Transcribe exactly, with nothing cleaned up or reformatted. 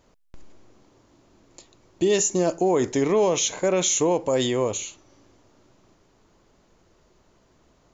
песня ой ты рожь хорошо поешь